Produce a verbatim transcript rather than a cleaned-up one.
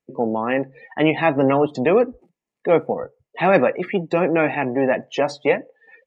mind and you have the knowledge to do it, go for it. However, if you don't know how to do that just yet,